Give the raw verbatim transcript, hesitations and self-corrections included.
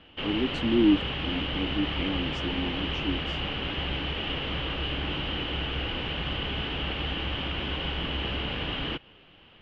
Her lips moved, and an ugly paleness lay on her cheeks.